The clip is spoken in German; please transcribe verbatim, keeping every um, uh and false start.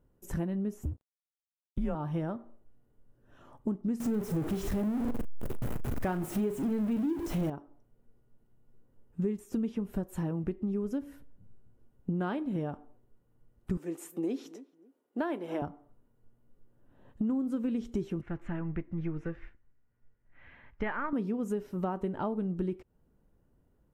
trennen müssen? Ja, Herr. Und müssen wir uns wirklich trennen? Ganz wie es Ihnen beliebt, Herr. Willst du mich um Verzeihung bitten, Josef? Nein, Herr. Du willst nicht? Nein, Herr. Nun, so will ich dich um Verzeihung bitten, Josef. Der arme Josef war den Augenblick